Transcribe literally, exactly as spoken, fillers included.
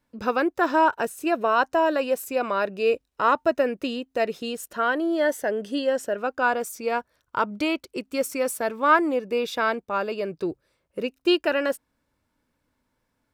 भवन्तः अस्य वातालयस्य मार्गे आपतन्ति तर्हि स्थानीय सङ्घीय सर्वकारस्य अपडेट् इत्यस्य सर्वान् निर्देशान् पालयन्तु, रिक्तीकरणस्थानानि